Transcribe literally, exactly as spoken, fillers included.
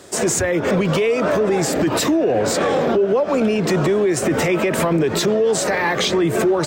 To say we gave police the tools. Well, what we need to do is to take it from the tools to actually force